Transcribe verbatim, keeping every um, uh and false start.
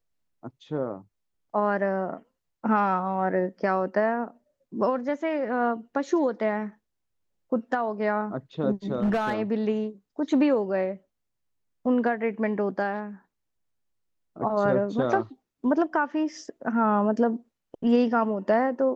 अच्छा। और अ, हाँ, और क्या होता है, और जैसे अ, पशु होते हैं, कुत्ता हो गया, अच्छा अच्छा अच्छा। गाय बिल्ली, कुछ भी हो गए, उनका ट्रीटमेंट होता है। अच्छा और अच्छा। मतलब मतलब काफी स- हाँ, मतलब यही काम होता है तो